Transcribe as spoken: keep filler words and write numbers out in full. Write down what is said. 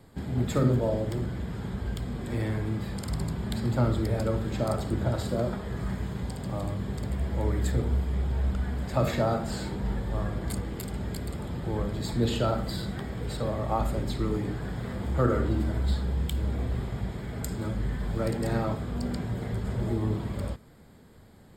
We turned the ball over, and sometimes we had open shots we passed up, um, or we took tough shots, um, or just missed shots. So our offense really hurt our defense. You know, right now, we were